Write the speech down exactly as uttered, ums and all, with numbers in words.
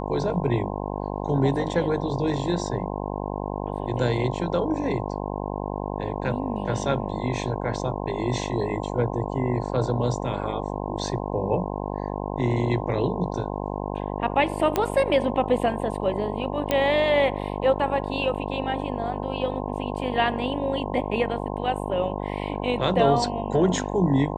Pois abrigo. Comida a gente aguenta uns dois dias sem. Com E daí a certeza. gente dá um jeito. É, ca- caçar Menino. bicho, caçar peixe, a gente vai ter que fazer umas tarrafas com cipó e ir pra luta. Rapaz, só você mesmo pra pensar nessas coisas, viu? Porque eu tava aqui, eu fiquei imaginando e eu não consegui tirar nenhuma ideia da situação. Ah, não, Então, conte comigo